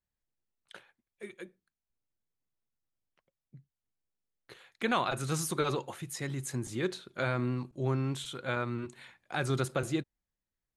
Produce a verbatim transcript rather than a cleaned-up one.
Äh, äh, Genau, also das ist sogar so offiziell lizenziert ähm, und ähm, also das basiert